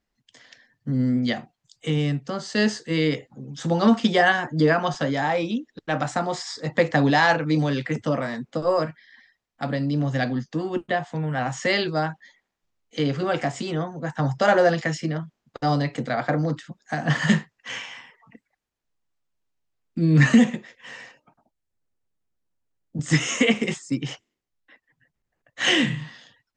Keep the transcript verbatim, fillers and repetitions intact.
Mm, ya. Eh, entonces, eh, supongamos que ya llegamos allá y la pasamos espectacular, vimos el Cristo Redentor, aprendimos de la cultura, fuimos a la selva, eh, fuimos al casino, gastamos toda la plata en el casino, vamos a tener que trabajar mucho. Mm, sí, sí.